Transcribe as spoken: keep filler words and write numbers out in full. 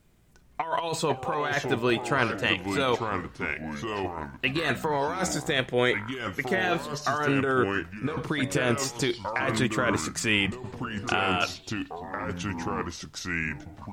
are also proactively also trying to tank. So, trying to tank. So again, from a roster standpoint, again, the Cavs are under no pretense to actually try to succeed. Uh, to actually try to succeed.